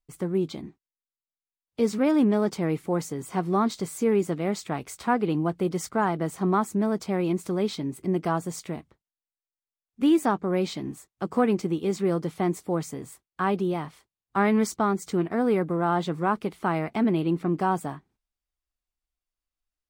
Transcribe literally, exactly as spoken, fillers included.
the region. Israeli military forces have launched a series of airstrikes targeting what they describe as Hamas military installations in the Gaza Strip. These operations, according to the Israel Defense Forces, I D F, are in response to an earlier barrage of rocket fire emanating from Gaza.